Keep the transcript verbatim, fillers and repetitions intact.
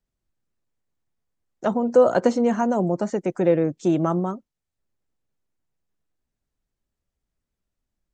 あ、本当私に花を持たせてくれる気満々？